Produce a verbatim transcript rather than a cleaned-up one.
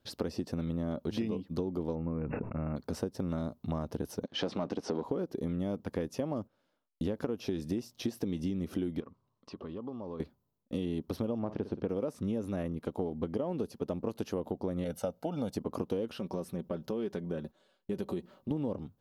Спросите, на меня очень дол- долго волнует э, касательно «Матрицы». Сейчас «Матрица» выходит, и у меня такая тема. Я, короче, здесь чисто медийный флюгер. Типа, я был малой. И посмотрел «Матрицу» первый раз, не зная никакого бэкграунда. Типа, там просто чувак уклоняется от пуль, но, типа, крутой экшен, классные пальто и так далее. Я такой, ну, норм.